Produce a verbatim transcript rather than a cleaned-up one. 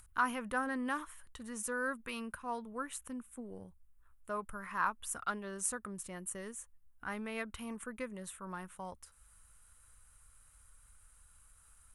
I have done enough to deserve being called worse than fool, though perhaps, under the circumstances, I may obtain forgiveness for my fault.